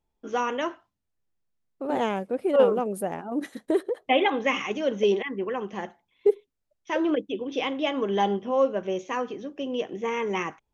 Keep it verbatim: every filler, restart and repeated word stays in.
Giòn đâu. Có phải à? Có khi nào ừ. lòng giả không? Đấy lòng giả chứ còn gì, làm gì có lòng thật. Sao nhưng mà chị cũng chỉ ăn đi ăn một lần thôi, và về sau chị rút kinh nghiệm ra là